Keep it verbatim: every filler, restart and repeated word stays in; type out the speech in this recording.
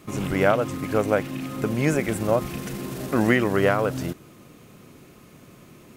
in reality, because like the music is not a real reality.